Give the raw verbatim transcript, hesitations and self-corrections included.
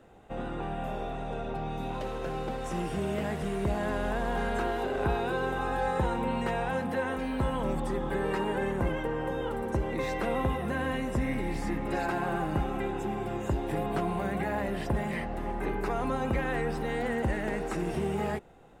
Ты помогаешь мне, ты помогаешь мне, тихий